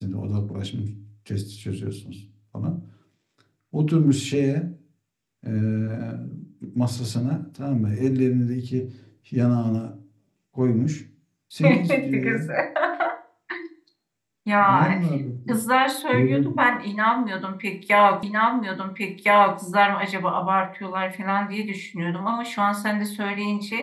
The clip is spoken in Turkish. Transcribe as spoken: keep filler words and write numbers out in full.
Şimdi odaklaşma testi çözüyorsunuz falan. Oturmuş şeye e, masasına, tamam mı? Ellerini de iki yanağına koymuş. Sekiz diyor. Güzel. Ya İnanmıyorum. kızlar söylüyordu, ben inanmıyordum pek ya inanmıyordum pek ya kızlar mı acaba abartıyorlar falan diye düşünüyordum ama şu an sen de söyleyince